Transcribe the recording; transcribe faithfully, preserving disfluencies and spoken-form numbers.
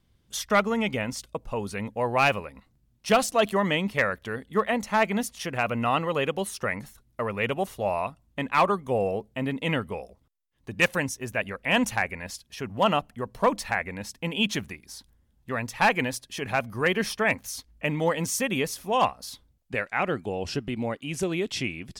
Struggling against, opposing, or rivaling. Just like your main character, your antagonist should have a non-relatable strength, a relatable flaw, an outer goal, and an inner goal. The difference is that your antagonist should one-up your protagonist in each of these. Your antagonist should have greater strengths and more insidious flaws. Their outer goal should be more easily achieved,